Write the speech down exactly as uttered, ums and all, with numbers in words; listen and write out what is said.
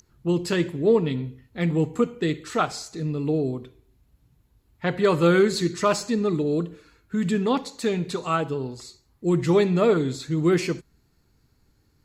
will take warning and will put their trust in the Lord. Happy are those who trust in the Lord, who do not turn to idols or join those who worship